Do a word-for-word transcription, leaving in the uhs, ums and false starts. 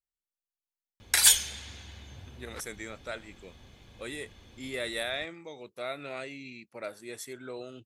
Yo me sentí nostálgico. Oye, y allá en Bogotá no hay, por así decirlo, un